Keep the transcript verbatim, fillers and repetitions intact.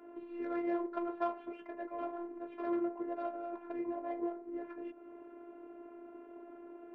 Si veieu que la salsa us queda clara, deixeu una cullerada de farina d'aigua i afegiu